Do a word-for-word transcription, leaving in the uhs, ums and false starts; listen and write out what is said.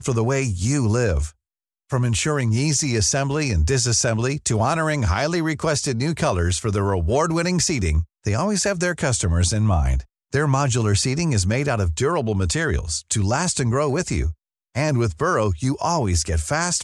for the way you live. From ensuring easy assembly and disassembly to honoring highly requested new colors for their award-winning seating, they always have their customers in mind. Their modular seating is made out of durable materials to last and grow with you. And with Burrow, you always get fast,